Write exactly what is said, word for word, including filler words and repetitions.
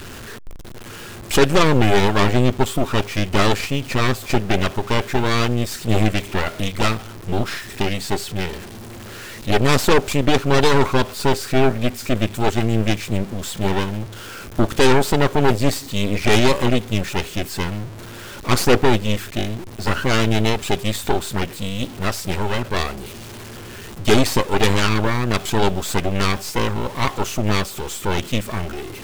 Před vámi je, vážení posluchači, další část četby na pokračování z knihy Viktora Iga Muž, který se směje. Jedná se o příběh mladého chlapce s chirurgicky vytvořeným věčným úsměvem, u kterého se nakonec zjistí, že je elitním šlechticem, a slepé dívky, zachráněné před jistou smrtí na sněhové pláni. Děj se odehrává na přelomu sedmnáctého a osmnáctého století v Anglii.